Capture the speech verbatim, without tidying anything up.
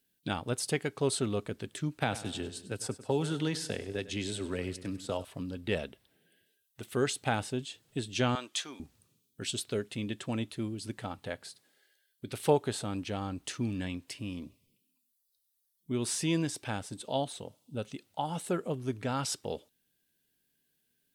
Now, let's take a closer look at the two passages that supposedly say that Jesus raised himself from the dead. The first passage is John two, verses thirteen to twenty-two is the context, with the focus on John two nineteen. We will see in this passage also that the author of the gospel